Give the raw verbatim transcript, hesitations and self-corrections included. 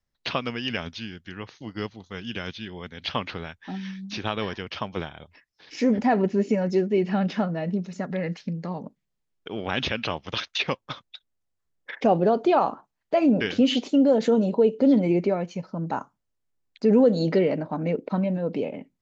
唱那么一两句，比如说副歌部分一两句我能唱出来，嗯，其他的我就唱不来了。是不是太不自信了？觉得自己唱唱难听，不想被人听到了，我完全找不到调。找不到调。但是你对，平时听歌的时候，你会跟着那个调儿一起哼吧？就如果你一个人的话，没有旁边没有别人。